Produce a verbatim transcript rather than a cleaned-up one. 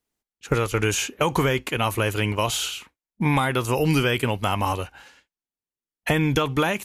Zodat er dus elke week een aflevering was, maar dat we om de week een opname hadden. En dat blijkt